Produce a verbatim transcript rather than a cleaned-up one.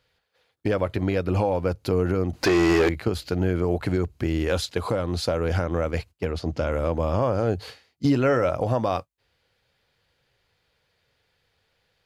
Vi har varit i Medelhavet och runt i kusten. Nu åker vi upp i Östersjön så här, och är här några veckor och sånt där. Och jag bara, ja, gillar det? Och han bara,